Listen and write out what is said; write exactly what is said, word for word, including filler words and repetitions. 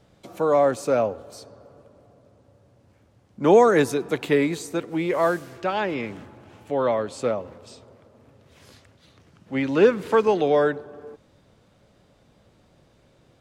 for ourselves. Nor is it the case that we are dying for ourselves. We live for the Lord